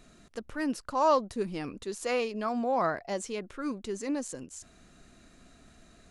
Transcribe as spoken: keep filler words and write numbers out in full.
The prince called to him to say no more, as he had proved his innocence.